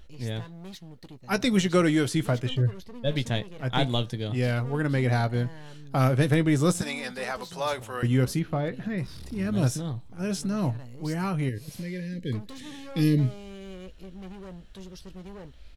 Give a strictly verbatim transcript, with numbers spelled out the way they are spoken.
Yeah. I think we should go to a U F C fight this year. That'd be tight. I think, I'd love to go. Yeah, we're gonna make it happen. Uh, if, if anybody's listening and they have a plug for a U F C fight, hey, D M us. Let us know. We're out here. Let's make it happen. Um,